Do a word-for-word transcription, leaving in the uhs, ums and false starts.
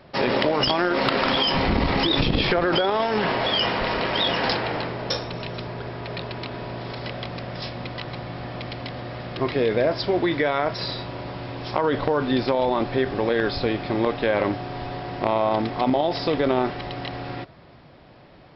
four hundred, shut her down. Okay, that's what we got. I'll record these all on paper later so you can look at them. Um, I'm also gonna